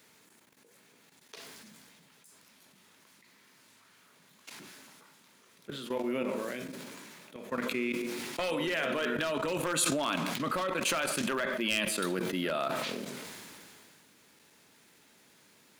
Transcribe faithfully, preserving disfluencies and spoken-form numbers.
This is what we went over, right? Don't fornicate. Oh, yeah, but no, go verse one. MacArthur tries to direct the answer with the, uh,